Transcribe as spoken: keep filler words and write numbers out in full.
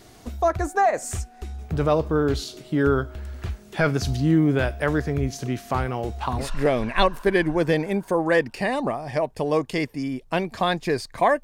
The fuck is this? Developers here have this view that everything needs to be final polished. This drone, outfitted with an infrared camera, helped to locate the unconscious car